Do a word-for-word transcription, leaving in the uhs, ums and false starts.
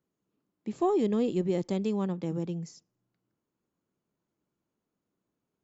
before you know it you'll be attending one of their weddings